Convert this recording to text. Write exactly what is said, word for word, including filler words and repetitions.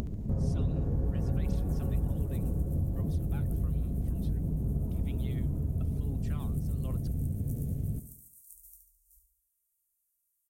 some reservation, something holding Robertson back from, from sort of giving you a full chance. A lot of time.